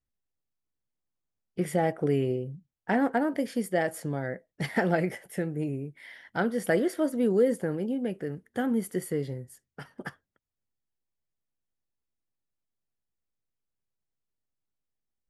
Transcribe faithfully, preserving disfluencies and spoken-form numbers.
Exactly. I don't I don't think she's that smart. Like to me. I'm just like, you're supposed to be wisdom and you make the dumbest decisions.